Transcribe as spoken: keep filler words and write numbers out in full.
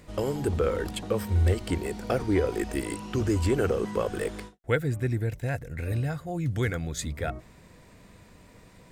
On the verge of making it a reality to the general public. Jueves de libertad, relajo y buena música.